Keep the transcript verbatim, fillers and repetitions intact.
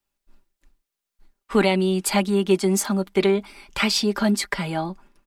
후람이 자기에게 준 성읍들을 다시 건축하여